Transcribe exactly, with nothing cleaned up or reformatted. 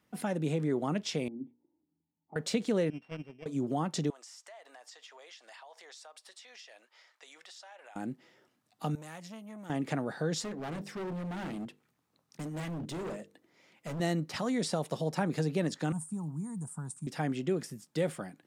identify the behavior you want to change, articulate it in terms of what you want to do instead in that situation, the healthier substitution that you've decided on. Imagine it in your mind, kind of rehearse it, run it through in your mind, and then do it. And then tell yourself the whole time, because again, it's going to feel weird the first few times you do it because it's different.